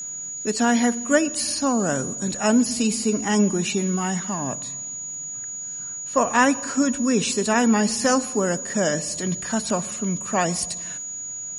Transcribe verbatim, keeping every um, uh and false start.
that I have great sorrow and unceasing anguish in my heart. For I could wish that I myself were accursed and cut off from Christ